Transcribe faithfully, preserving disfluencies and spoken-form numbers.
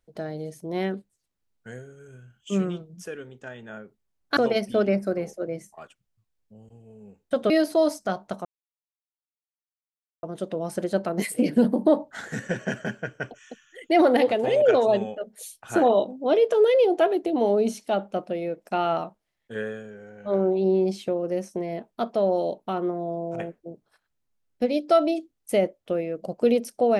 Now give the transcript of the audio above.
みたいですね。えー、シュニッツェルみたいな、うん、あ、そうです、そうです、そうです、そうです。ちょっとどういうソースだったかもちょっと忘れちゃったんですけどでもなんか何を割と、はい、そう割と何を食べても美味しかったというか、えーうん、印象ですね。あとあのーはい、プリトビッツェという国立公園